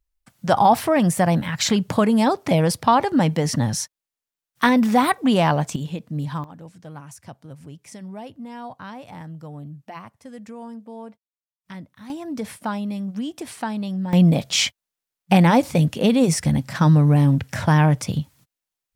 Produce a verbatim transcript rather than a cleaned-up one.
the offerings that I'm actually putting out there as part of my business. And that reality hit me hard over the last couple of weeks. And right now I am going back to the drawing board and I am defining, redefining my niche. And I think it is going to come around clarity.